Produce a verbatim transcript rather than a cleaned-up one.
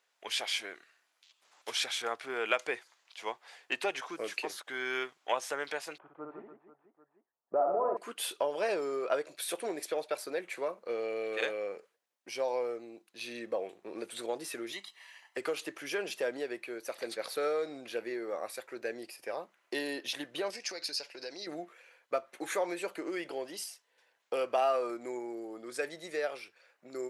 on cherche, on cherche un peu la paix, tu vois. Et toi, du coup, okay. tu penses que on reste la même personne toute notre vie? Bah moi, écoute, en vrai, euh, avec surtout mon expérience personnelle, tu vois, euh, okay. genre, euh, j'ai, bah, on, on a tous grandi, c'est logique. Et quand j'étais plus jeune, j'étais ami avec euh, certaines personnes, j'avais euh, un cercle d'amis, et cetera. Et je l'ai bien vu, tu vois, avec ce cercle d'amis où, bah, au fur et à mesure que eux ils grandissent, euh, bah, euh, nos, nos avis divergent, nos,